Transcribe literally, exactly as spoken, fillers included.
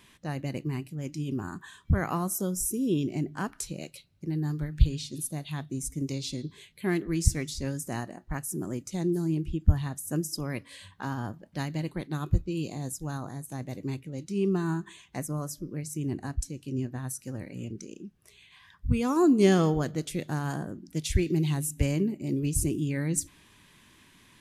diabetic macular edema, we're also seeing an uptick in a number of patients that have these conditions. Current research shows that approximately ten million people have some sort of diabetic retinopathy as well as diabetic macular edema, as well as we're seeing an uptick in neovascular A M D. We all know what the, uh, the treatment has been in recent years.